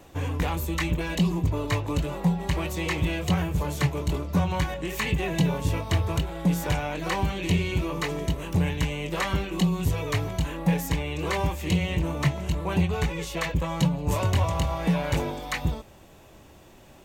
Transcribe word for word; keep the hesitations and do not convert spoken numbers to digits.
Dance to the bed, do Bogodo. Waiting you dey find for Sokoto. Come on, if you dey your Sokoto, it's a lonely road. Many don't lose, oh. Person no fear, no. When you go to shut down, whoa, whoa, yeah.